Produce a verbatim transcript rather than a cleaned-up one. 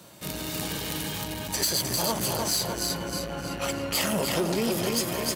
This is marvelous. I cannot believe it.